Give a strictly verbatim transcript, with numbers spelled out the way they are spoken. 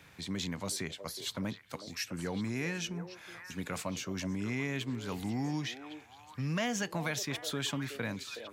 Mas imagina, vocês, vocês também, então, o estúdio é o mesmo, os microfones são os mesmos, a luz, mas a conversa e as pessoas são diferentes.